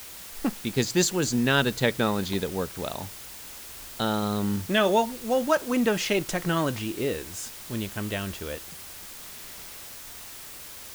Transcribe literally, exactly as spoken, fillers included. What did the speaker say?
because this was not a technology that worked well. Um, no, well, well, what window shade technology is, when you come down to it?